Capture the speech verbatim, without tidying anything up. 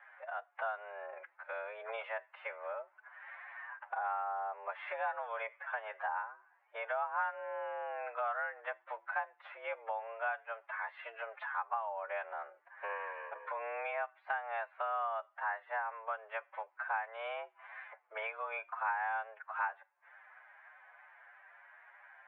어떤 그 이니셔티브, 어, 뭐 시간은 우리 편이다, 이러한 거를 이제 북한 측이 뭔가 좀 다시 좀 잡아오려는, 음. 북미 협상에서 다시 한번 이제 북한이 미국이 과연 과